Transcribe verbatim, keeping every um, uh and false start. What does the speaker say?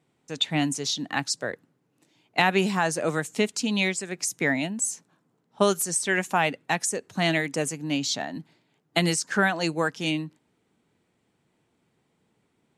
a transition expert. Abby has over fifteen years of experience, holds a certified exit planner designation, and is currently working